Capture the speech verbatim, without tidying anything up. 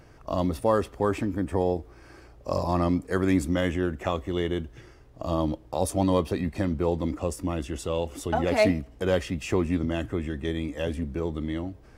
Um, as far as portion control uh, on them, everything's measured, calculated. Um, also on the website, you can build them, customize yourself. So you okay. actually, it actually shows you the macros you're getting as you build the meal.